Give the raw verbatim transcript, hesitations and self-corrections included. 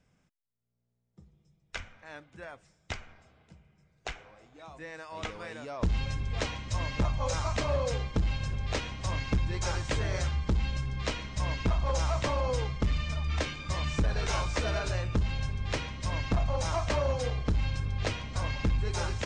I'm deaf. Yo, Dan the Automator. Yo, yo. Uh, uh, uh, uh, uh, they got it said. Uh, uh, uh, uh, uh, set it up, settle it. Uh, uh, uh, uh, uh, they got it.